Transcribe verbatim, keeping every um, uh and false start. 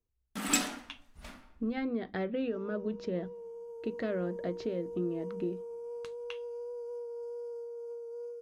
Nyanya aryo ma gucek ki karot acel ingetgi.